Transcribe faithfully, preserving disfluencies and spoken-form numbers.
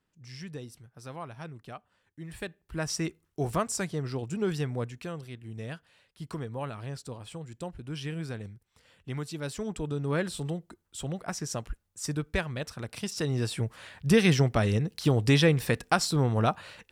du judaïsme, à savoir la Hanouka, une fête placée au vingt-cinquième jour du neuvième mois du calendrier lunaire qui commémore la réinstauration du temple de Jérusalem. Les motivations autour de Noël sont donc, sont donc assez simples. C'est de permettre la christianisation des régions païennes qui ont déjà une fête à ce moment-là